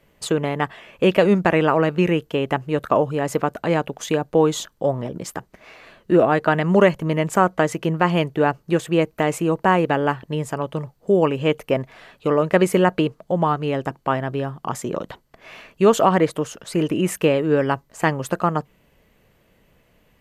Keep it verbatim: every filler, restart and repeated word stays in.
väsyneenä, eikä ympärillä ole virikkeitä, jotka ohjaisivat ajatuksia pois ongelmista. Yöaikainen murehtiminen saattaisikin vähentyä, jos viettäisi jo päivällä niin sanotun huolihetken, jolloin kävisi läpi omaa mieltä painavia asioita. Jos ahdistus silti iskee yöllä, sängystä kannattaa